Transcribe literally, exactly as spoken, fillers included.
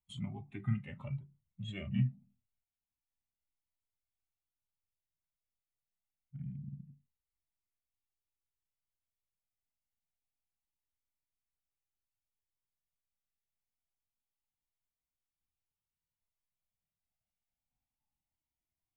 登っていくみたいな感じだよね。うん、